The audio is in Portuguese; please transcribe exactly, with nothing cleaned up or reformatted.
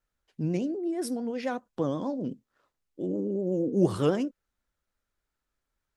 Nem mesmo no Japão, o, o ranking